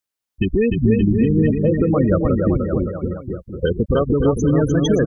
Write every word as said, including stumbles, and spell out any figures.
Теперь это моя проблема. Это правда вовсе не означает,